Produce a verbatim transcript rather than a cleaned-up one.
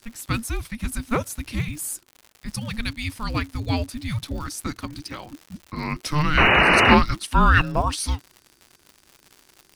expensive? Because if that's the case, it's only going to be for, like, the well-to-do tourists that come to town. Uh, tell you, it's, got, it's very immersive.